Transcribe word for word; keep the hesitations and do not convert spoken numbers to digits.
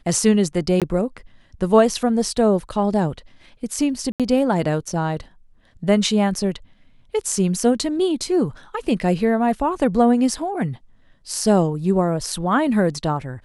As soon as the day broke, the voice from the stove called out, "It seems to be daylight outside." Then she answered, "It seems so to me, too. I think I hear my father blowing his horn." "So you are a swineherd's daughter.